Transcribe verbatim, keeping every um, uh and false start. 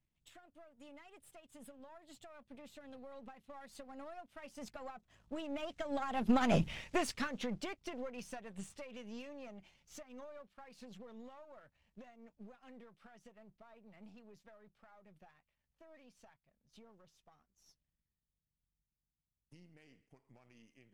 Trump wrote, the United States is the largest oil producer in the world by far, so when oil prices go up, we make a lot of money. This contradicted what he said at the State of the Union, saying oil prices were lower than under President Biden, and he was very proud of that. thirty seconds, your response. He may put money in